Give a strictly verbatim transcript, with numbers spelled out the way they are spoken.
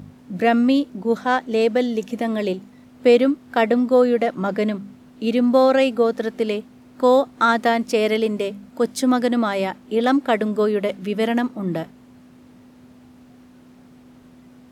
ബ്രഹ്മി ഗുഹ ലേബൽ ലിഖിതങ്ങളിൽ പെരും കടുംഗോയുടെ മകനും ഇരുമ്പോറൈ ഗോത്രത്തിലെ കോ ആതാൻ ചേരലിന്റെ കൊച്ചുമകനുമായ ഇളം കടുംഗോയുടെ വിവരണം ഉണ്ട്.